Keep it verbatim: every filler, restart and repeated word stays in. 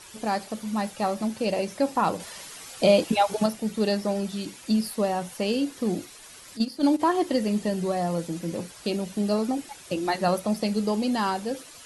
prática, por mais que elas não queiram. É isso que eu falo. É, em algumas culturas onde isso é aceito, isso não tá representando elas, entendeu? Porque no fundo elas não têm, mas elas estão sendo dominadas